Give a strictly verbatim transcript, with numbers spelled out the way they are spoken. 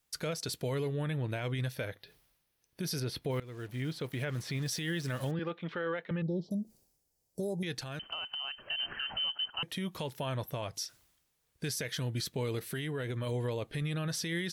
Discussed, a spoiler warning will now be in effect. This is a spoiler review, so if you haven't seen a series and are only looking for a recommendation, there will be a time two called Final Thoughts. This section will be spoiler-free, where I give my overall opinion on a series,